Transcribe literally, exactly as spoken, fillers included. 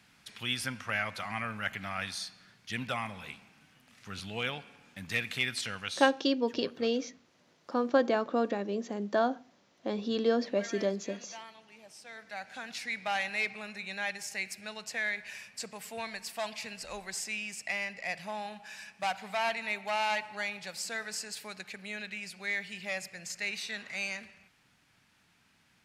Pleased and proud to honor and recognize Jim Donnelly for his loyal and dedicated service. Kaki Bukit Place, ComfortDelGro Driving Center, and Helios Residences. Served our country by enabling the United States military to perform its functions overseas and at home, by providing a wide range of services for the communities where he has been stationed, and